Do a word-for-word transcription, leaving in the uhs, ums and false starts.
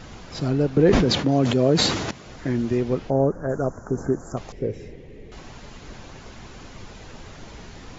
Celebrate the small joys, and they will all add up to sweet success.